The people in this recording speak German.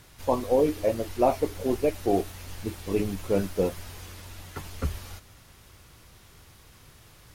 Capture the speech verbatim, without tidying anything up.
von euch eine Flasche Prosecco mitbringen könnte.